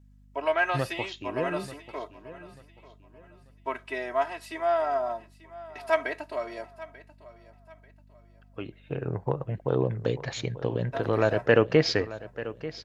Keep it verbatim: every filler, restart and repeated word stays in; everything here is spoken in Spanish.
Por lo menos no sí, por lo menos cinco. Porque más encima está en beta todavía. Oye, un juego, un juego en beta, ciento veinte dólares. ¿Pero qué sé? ¿Pero qué sé?